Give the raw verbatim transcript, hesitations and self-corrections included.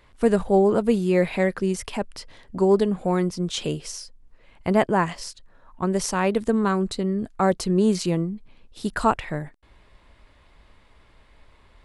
For the whole of a year Heracles kept golden horns in chase, and at last, on the side of the mountain Artemision, he caught her.